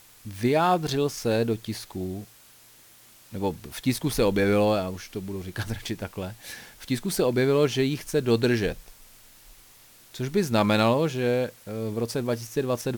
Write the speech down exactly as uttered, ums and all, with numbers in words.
vyjádřil se do tisku, nebo v tisku se objevilo, já už to budu říkat radši takhle, v tisku se objevilo, že ji chce dodržet. Což by znamenalo, že v roce dva tisíce dvacet